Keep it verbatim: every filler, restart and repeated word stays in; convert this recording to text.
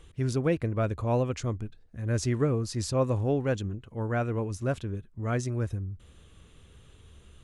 He was awakened by the call of a trumpet, and as he rose he saw the whole regiment, or rather what was left of it, rising with him.